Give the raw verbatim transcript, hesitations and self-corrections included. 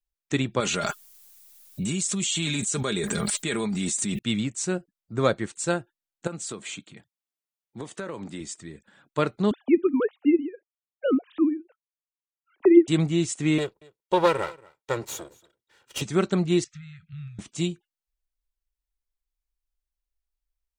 Три пажа. Действующие лица балета. В первом действии певица, два певца, танцовщики. Во втором действии портной и подмастерье танцуют. В третьем действии повара танцуют. В четвертом действии муфтий